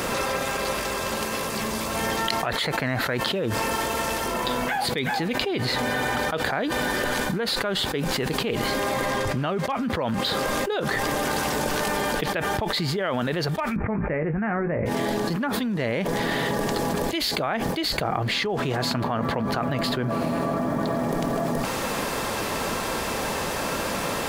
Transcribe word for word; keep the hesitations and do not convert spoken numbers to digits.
I check an F A Q. Speak to the kid. Okay, let's go speak to the kid. No button prompt. Look, if that Poxy Zero on there, there's a button prompt there, there's an arrow there. There's nothing there. This guy, this guy, I'm sure he has some kind of prompt up next to him.